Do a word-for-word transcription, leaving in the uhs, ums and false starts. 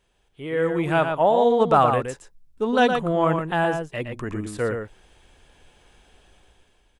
Here we have all about it, the Leghorn as egg producer.